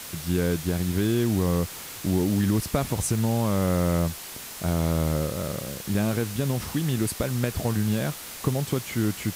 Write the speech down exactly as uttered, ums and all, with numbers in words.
d'y, d'y arriver, ou euh, où, où il n'ose pas forcément... Euh, euh, il a un rêve bien enfoui, mais il n'ose pas le mettre en lumière. Comment toi, tu, tu